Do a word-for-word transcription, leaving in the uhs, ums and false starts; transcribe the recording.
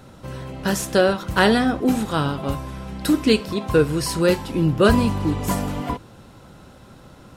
Pasteur Alain Ouvrard, toute l'équipe vous souhaite une bonne écoute.